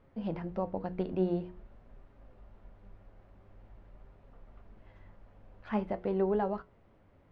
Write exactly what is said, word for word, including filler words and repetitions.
เห็นทำตัวปกติดีใครจะไปรู้แล้วว่า